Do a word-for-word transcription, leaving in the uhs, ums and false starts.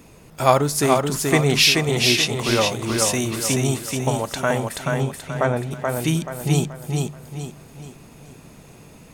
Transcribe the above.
How to say how to, to say finish finish in Creole? You say fini fini one more time, time finally finally fini fini.